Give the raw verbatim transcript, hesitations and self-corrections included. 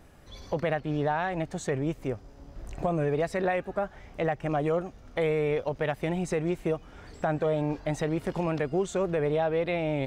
operatividad en estos servicios, cuando debería ser la época en la que mayor eh, operaciones y servicios, tanto en, en servicios como en recursos, debería haber eh,